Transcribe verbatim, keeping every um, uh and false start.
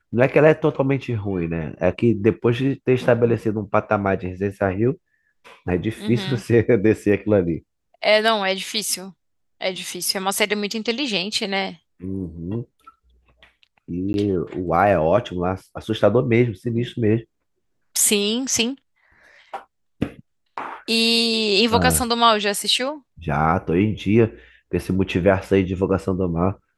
Não é que ela é totalmente ruim, né? É que depois de ter estabelecido um patamar de Residência Rio, é difícil Uhum. você descer aquilo ali. É, não, é difícil. É difícil. É uma série muito inteligente, né? Uhum. E o ar é ótimo lá, assustador mesmo, sinistro mesmo. Sim, sim. E Ah, Invocação do Mal, já assistiu? já, tô em dia com esse multiverso aí de Divulgação do Mal.